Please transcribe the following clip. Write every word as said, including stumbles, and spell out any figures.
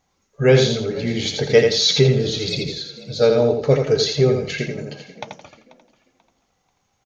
Resin was used against skin diseases as an all-purpose healing treatment.